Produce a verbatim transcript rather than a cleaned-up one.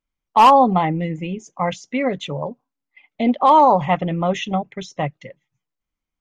All my movies are spiritual, and all have an emotional perspective.